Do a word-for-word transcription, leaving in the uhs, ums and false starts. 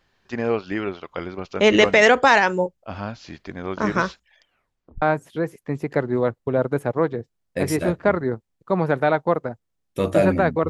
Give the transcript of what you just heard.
Tiene dos libros, lo cual es bastante El de irónico. Pedro Páramo. Ajá, sí, tiene dos Ajá. libros. Más resistencia cardiovascular desarrollas. Así eso es Exacto, cardio. ¿Cómo saltar la cuerda? ¿Quién salta la totalmente. cuerda?